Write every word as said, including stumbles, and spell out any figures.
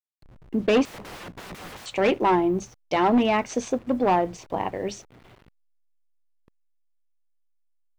basically straight lines down the axis of the blood splatters